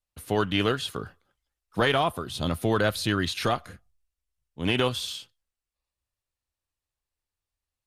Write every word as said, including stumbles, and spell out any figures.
Ford dealers for great offers on a Ford F-Series truck. Unidos.